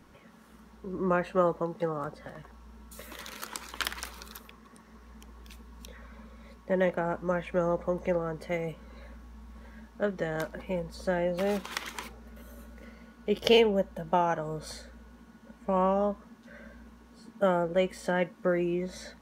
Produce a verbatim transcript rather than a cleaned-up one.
Marshmallow pumpkin latte. Then I got marshmallow pumpkin latte of the hand sanitizer. It came with the bottles. Fall, uh, Lakeside Breeze,